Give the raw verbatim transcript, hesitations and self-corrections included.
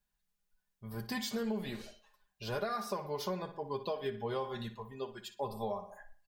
Wytyczne mówiły, że raz ogłoszone pogotowie bojowe nie powinno być odwołane